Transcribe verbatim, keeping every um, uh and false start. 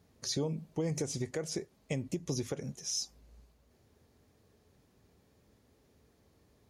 acción pueden clasificarse en tipos diferentes.